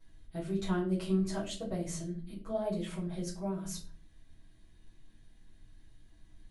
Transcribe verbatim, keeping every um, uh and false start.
Every time the king touched the basin, it glided from his grasp.